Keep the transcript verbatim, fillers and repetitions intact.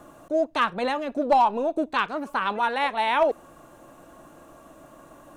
กูกักไปแล้วไงกูบอกมึงว่ากูกักตั้งแต่สามวันแรกแล้ว